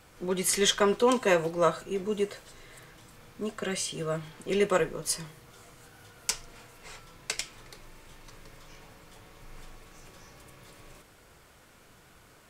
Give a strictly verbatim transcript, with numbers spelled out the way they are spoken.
будет слишком тонкая в углах и будет некрасиво или порвется.